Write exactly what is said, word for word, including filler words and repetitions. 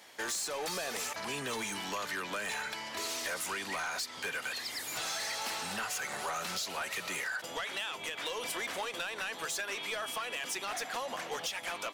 There's so many. We know you love your land. Every last bit of it. Nothing runs like a Deere. Right now, get low three point nine nine percent A P R financing on Tacoma, or check out the